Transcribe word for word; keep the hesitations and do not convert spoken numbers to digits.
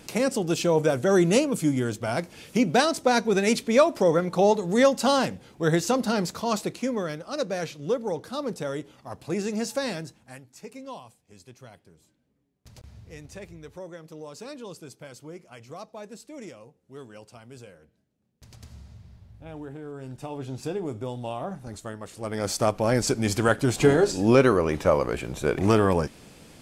canceled the show of that very name a few years back, he bounced back with an H B O program called Real Time, where his sometimes caustic humor and unabashed liberal commentary are pleasing his fans and ticking off his detractors. In taking the program to Los Angeles this past week, I dropped by the studio where Real Time is aired. And we're here in Television City with Bill Maher. Thanks very much for letting us stop by and sit in these director's chairs. Literally Television City. Literally.